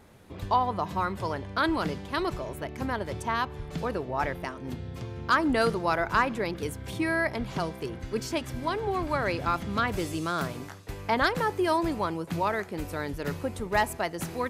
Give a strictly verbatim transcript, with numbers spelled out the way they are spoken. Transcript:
all the harmful and unwanted chemicals that come out of the tap or the water fountain. I know the water I drink is pure and healthy, which takes one more worry off my busy mind. And I'm not the only one with water concerns that are put to rest by the sports